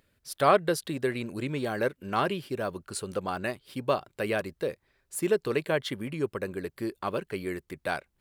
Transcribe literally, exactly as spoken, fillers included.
Stardust இதழின் உரிமையாளர் நாரி ஹிராவுக்கு சொந்தமான ஹிபா தயாரித்த சில தொலைக்காட்சி வீடியோ படங்களுக்கு அவர் கையெழுத்திட்டார்.